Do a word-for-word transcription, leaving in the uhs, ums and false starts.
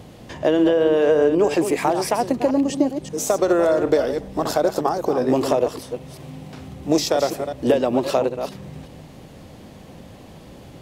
نوحل في حاجه ساعات نكلم مش ناقش. صابر رباعي منخرط معك ولا لا؟ منخرط. مش شرف؟ لا لا منخرط.